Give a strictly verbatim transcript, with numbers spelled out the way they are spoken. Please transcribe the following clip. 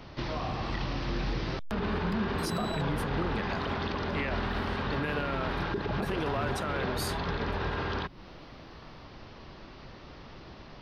stopping you from doing it now. Yeah, and then uh, I think a lot of times